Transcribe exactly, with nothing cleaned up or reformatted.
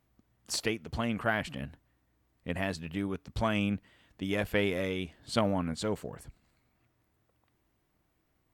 state the plane crashed in. It has to do with the plane, the F A A, so on and so forth.